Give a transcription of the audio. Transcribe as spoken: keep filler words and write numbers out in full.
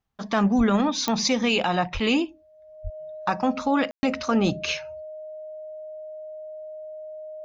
Certains boulons sont serrés à la clé à contrôle électronique.